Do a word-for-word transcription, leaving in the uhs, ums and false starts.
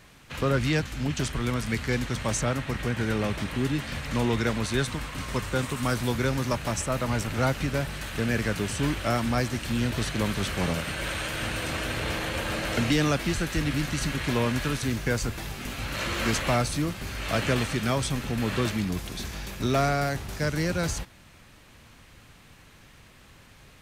Todavía muchos problemas mecánicos pasaron por cuenta de la altitud, no logramos esto, por tanto, mas logramos la pasada más rápida de América del Sur a más de quinientos kilómetros por hora. También la pista tiene veinticinco kilómetros y empieza despacio, hasta el final son como dos minutos. La carrera